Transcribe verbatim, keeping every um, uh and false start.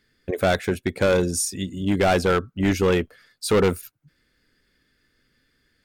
manufacturers, because you guys are usually sort of